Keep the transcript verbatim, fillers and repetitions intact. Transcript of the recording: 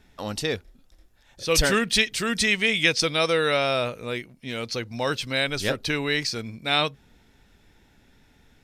That one too. So Turn- True T- True T V gets another uh, like you know it's like March Madness yep. for two weeks, and now